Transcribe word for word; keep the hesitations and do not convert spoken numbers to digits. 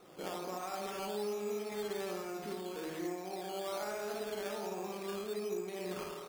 وطعامهم من جوع وآمنهم من